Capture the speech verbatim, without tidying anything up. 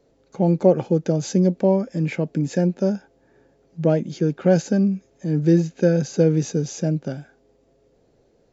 Concorde Hotel Singapore and Shopping Centre Bright Hill Crescent and Visitor Services Centre